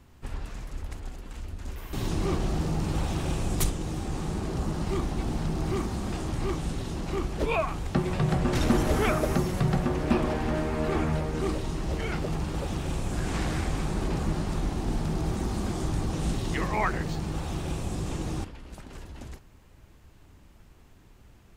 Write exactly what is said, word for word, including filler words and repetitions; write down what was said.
Your orders.